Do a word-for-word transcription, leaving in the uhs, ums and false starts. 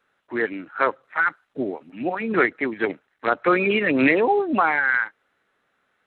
quyền hợp pháp của mỗi người tiêu dùng. Và tôi nghĩ rằng nếu mà